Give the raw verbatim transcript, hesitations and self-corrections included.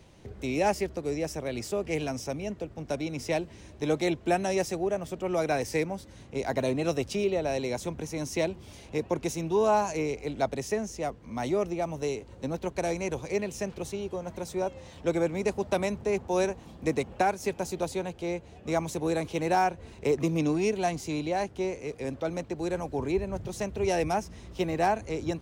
actividad, ¿cierto?, que hoy día se realizó, que es el lanzamiento, el puntapié inicial de lo que es el Plan Navidad Segura. Nosotros lo agradecemos eh, a Carabineros de Chile, a la delegación presidencial, eh, porque sin duda eh, la presencia mayor, digamos, de, de nuestros carabineros en el centro cívico de nuestra ciudad, lo que permite justamente es poder detectar ciertas situaciones que, digamos, se pudieran generar, eh, disminuir las incivilidades que eh, eventualmente pudieran ocurrir en nuestro centro y además generar eh, y